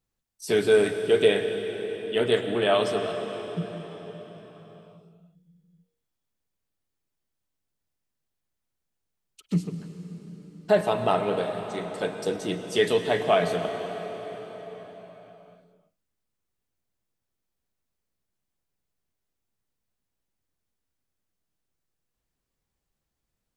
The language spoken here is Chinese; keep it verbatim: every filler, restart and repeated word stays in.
是不是有点有点无聊是吧？太繁忙了呗，这可整体节奏太快是吧？